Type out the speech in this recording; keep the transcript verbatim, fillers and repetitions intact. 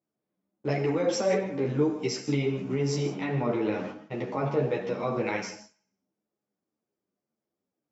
Like the website, the look is clean, breezy, and modular, and the content better organized.